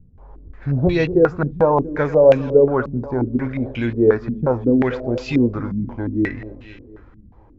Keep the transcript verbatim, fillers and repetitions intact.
Ну, я тебе сначала сказал о недовольстве всех других людей, а сейчас довольство сил других людей.